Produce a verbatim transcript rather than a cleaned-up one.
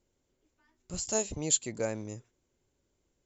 поставь мишки гамми